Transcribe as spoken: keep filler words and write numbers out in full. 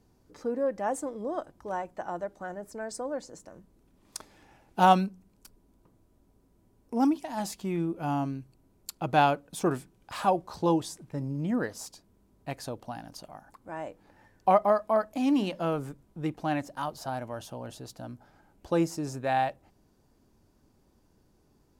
Pluto doesn't look like the other planets in our solar system. Um, let me ask you um, about sort of how close the nearest exoplanets are. Right. Are, are, are any of the planets outside of our solar system places that